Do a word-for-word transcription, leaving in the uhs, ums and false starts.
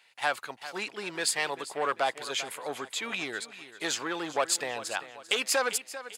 have completely mishandled the quarterback position for over two years is really what stands out. eight seven